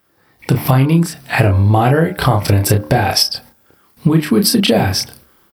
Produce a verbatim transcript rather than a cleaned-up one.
The findings had a moderate confidence at best, which would suggest